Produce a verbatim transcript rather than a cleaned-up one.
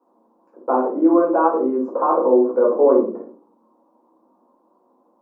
But even that is part of the point.